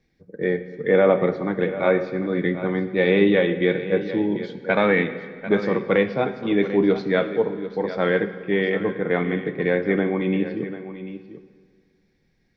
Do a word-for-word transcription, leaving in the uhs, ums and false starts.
eh, era la persona que le estaba diciendo directamente a ella y ver, ver su, su cara de, de sorpresa y de curiosidad por, por saber qué es lo que realmente quería decir en un inicio.